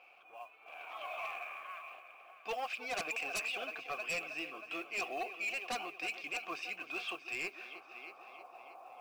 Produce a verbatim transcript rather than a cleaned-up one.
Pour en finir avec les actions que peuvent réaliser nos deux héros, il est à noter qu'il est possible de sauter